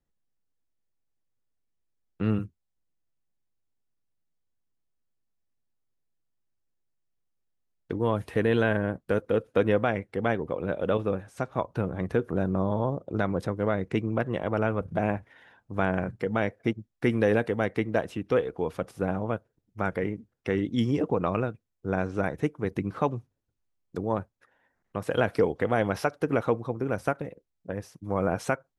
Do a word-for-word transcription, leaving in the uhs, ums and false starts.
Ừ. Đúng rồi, thế nên là tớ tớ tớ nhớ bài cái bài của cậu là ở đâu rồi? Sắc họ thường hành thức là nó nằm ở trong cái bài kinh Bát Nhã Ba La Mật Đa, và cái bài kinh kinh đấy là cái bài kinh đại trí tuệ của Phật giáo, và và cái cái ý nghĩa của nó là là giải thích về tính không. Đúng rồi. Nó sẽ là kiểu cái bài mà sắc tức là không, không tức là sắc ấy. Đấy, mà là sắc